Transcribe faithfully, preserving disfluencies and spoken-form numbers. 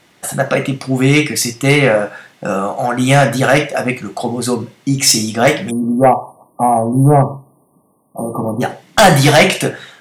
Ça n'a pas été prouvé que c'était euh, euh, en lien direct avec le chromosome X et Y, mais il y a un lien, euh, comment dire, indirect